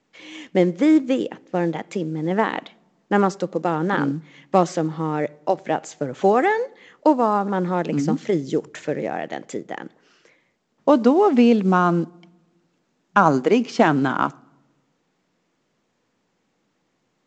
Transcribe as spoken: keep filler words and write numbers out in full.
Men vi vet vad den där timmen är värd. När man står på banan. Mm. Vad som har offrats för att få den. Och vad man har liksom mm. frigjort för att göra den tiden. Och då vill man aldrig känna att